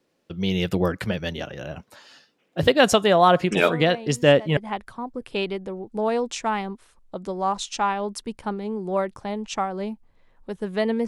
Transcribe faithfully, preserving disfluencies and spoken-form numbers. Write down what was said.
the meaning of the word commitment, yada, yada. I think that's something a lot of people yep. forget is that, you know, it had complicated the loyal triumph of the lost child's becoming Lord Clancharlie with the venomous